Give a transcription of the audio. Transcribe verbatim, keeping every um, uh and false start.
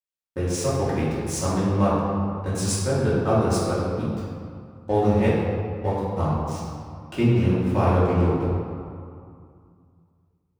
They suffocated some in mud, and suspended others by the feet. On the head, hot tongues, kindling fire below them.